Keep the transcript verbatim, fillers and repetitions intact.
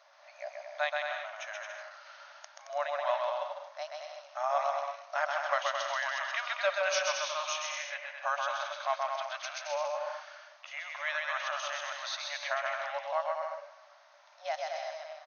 Thank you, Madam Chair. Good morning, welcome. Thank you. Um, I have some questions for you. You give definition of associated persons in the conflict of interest law. Do you agree that you're associated with the senior attorney in the law department? Yes, I am.